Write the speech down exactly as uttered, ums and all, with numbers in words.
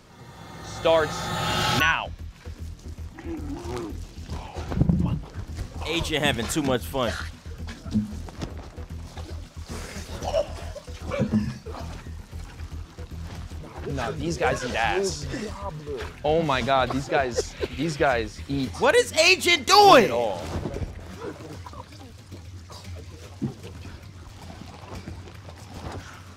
starts now. Agent having too much fun. No, these guys eat ass. Oh my God, these guys, these guys eat. What is Agent doing? It all.